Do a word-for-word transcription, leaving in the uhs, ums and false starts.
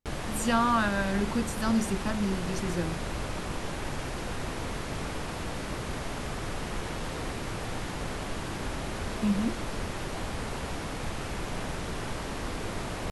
Euh, le quotidien de ces femmes et de ces hommes. Mmh.